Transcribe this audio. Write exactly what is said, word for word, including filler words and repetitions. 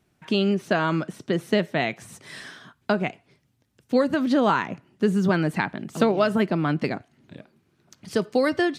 some specifics. Okay. fourth of July. This is when this happened. So oh, yeah. It was like a month ago. Yeah. So fourth of